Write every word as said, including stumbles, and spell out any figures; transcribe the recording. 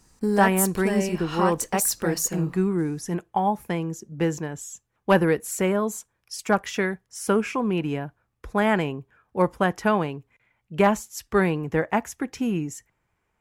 Let's Diane brings you the world's experts espresso. and gurus in all things business, whether it's sales, structure, social media, planning, or plateauing. Guests bring their expertise